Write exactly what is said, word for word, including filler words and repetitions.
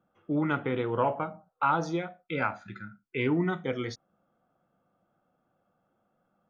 una per Europa, Asia e Africa e una per le